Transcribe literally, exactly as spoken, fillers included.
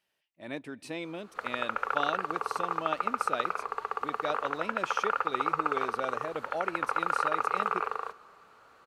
and entertainment and fun with some uh, insights. We've got Elena Shipley, who is uh, the head of Audience Insights and